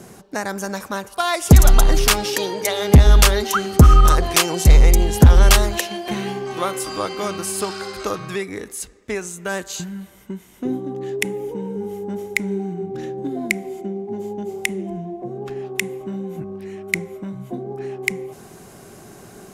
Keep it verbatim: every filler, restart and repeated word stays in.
نرمز نخمت باشی و باشون شنگانیا мальчик открылся ресторанчик. Двадцать два года, сука, кто двигается, пиздач.